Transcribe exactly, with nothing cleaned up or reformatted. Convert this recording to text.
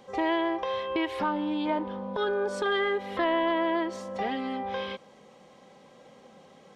Wir feiern unsere Feste.